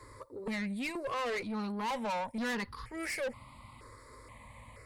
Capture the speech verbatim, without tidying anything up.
where you are at your level, you're at a crucial